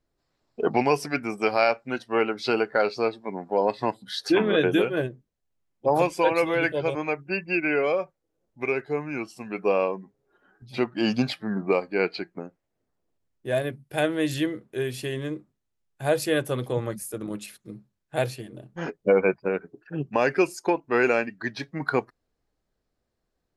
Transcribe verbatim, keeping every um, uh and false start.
E, bu nasıl bir dizi? Hayatımda hiç böyle bir şeyle karşılaşmadım falan Değil olmuştum mi? Değil böyle. mi? Ama Tadı sonra böyle kaçırdı falan. kanına bir giriyor. Bırakamıyorsun bir daha onu. Çok ilginç bir mizah gerçekten. Yani Pam ve Jim e, şeyinin her şeyine tanık olmak istedim o çiftin. Her şeyine. Evet, evet. Michael Scott böyle hani gıcık mı